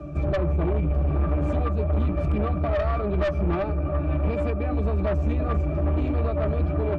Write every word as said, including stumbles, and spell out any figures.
São as equipes que não pararam de vacinar. Recebemos as vacinas e imediatamente colocamos